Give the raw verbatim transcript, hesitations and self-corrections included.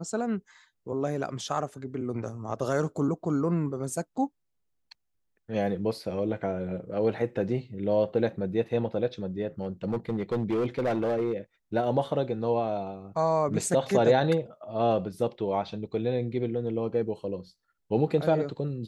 مثلا، والله لا مش هعرف اجيب اللون ده، هتغيروا كلكم اللون بمزاجكم. يعني بص اقول لك على اول حته دي اللي هو طلعت ماديات، هي ما طلعتش ماديات. ما هو انت ممكن يكون بيقول كده اللي هو ايه، لقى مخرج ان هو اه مستخسر بيسكتك. يعني. اه بالظبط، وعشان كلنا نجيب اللون اللي هو جايبه وخلاص. وممكن فعلا ايوه. تكون